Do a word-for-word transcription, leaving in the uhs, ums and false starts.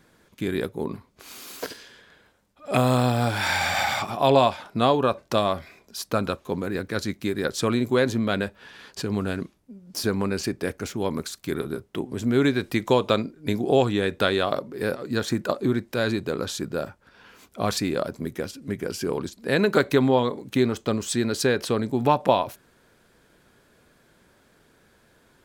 kirja kuin äh, Ala naurattaa, stand-up-komedian käsikirja. Se oli niin kuin ensimmäinen semmoinen, semmoinen sitten ehkä suomeksi kirjoitettu. Me yritettiin koota niin kuin ohjeita ja, ja, ja siitä yrittää esitellä sitä asiaa, että mikä, mikä se olisi. Ennen kaikkea mua on kiinnostanut siinä se, että se on niin kuin vapaa.